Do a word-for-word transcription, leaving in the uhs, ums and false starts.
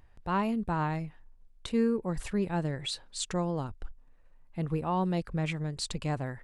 By and by, two or three others stroll up, and we all make measurements together.